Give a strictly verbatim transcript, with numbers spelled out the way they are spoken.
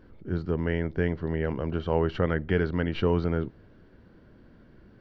is the main thing for me. I'm, I'm just always trying to get as many shows in as